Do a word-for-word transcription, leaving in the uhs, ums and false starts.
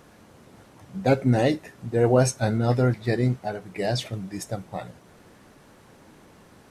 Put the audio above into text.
That night, there was another jetting out of gas from a distant planet.